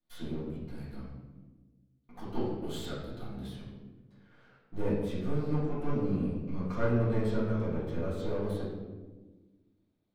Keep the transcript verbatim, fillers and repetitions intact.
すよみたいなことをおっしゃってたんですよ。で、自分のことに、まあ、帰りの電車の中で照らし合わせ